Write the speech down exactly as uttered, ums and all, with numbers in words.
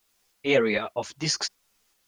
area of discs